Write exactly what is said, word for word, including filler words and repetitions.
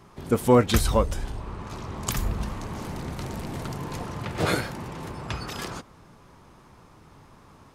The forge is hot.